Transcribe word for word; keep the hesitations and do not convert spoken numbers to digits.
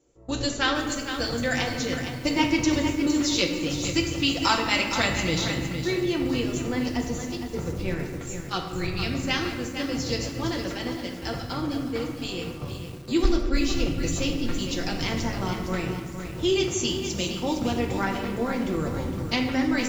With a solid six-cylinder engine connected to a smooth shifting six-speed automatic transmission, premium wheels lend a distinctive appearance. A premium sound system is just one of the benefits of owning this vehicle. You will appreciate the safety feature of anti-lock brakes. Heated seats make cold weather driving more endurable, and memory